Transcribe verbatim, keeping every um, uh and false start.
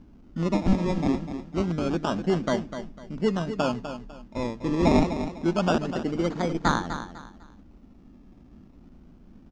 มึงต้องพูดเรื่องนี้เรื่องมือหรือเปล่าพูดตรงมึงพูดมาตรงเออกูรู้แล้วรู้ประมาณมันจะไม่ได้ใช่หรือเปล่า